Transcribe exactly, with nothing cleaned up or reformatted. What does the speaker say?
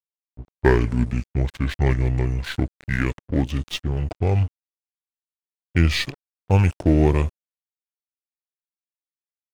fejlődik most, és nagyon-nagyon sok kijött pozíciónk van. És amikor